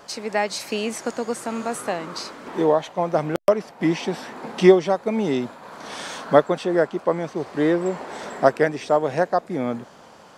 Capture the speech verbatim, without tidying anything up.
Atividade física eu estou gostando bastante. Eu acho que é uma das melhores pistas que eu já caminhei. Mas quando cheguei aqui, para minha surpresa, aqui ainda estava recapeando.